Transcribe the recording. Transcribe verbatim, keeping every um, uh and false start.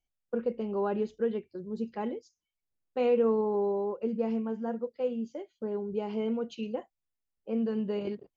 porque tengo varios proyectos musicales, pero el viaje más largo que hice fue un viaje de mochila en donde